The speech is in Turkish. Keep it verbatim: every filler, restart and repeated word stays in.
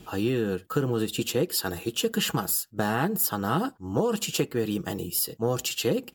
Hayır, kırmızı çiçek sana hiç yakışmaz. Ben sana mor çiçek vereyim en iyisi. Mor çiçek